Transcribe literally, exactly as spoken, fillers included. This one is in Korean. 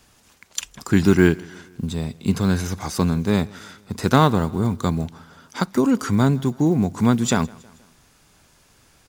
글들을 이제 인터넷에서 봤었는데 대단하더라고요. 그러니까 뭐 학교를 그만두고 뭐 그만두지 않고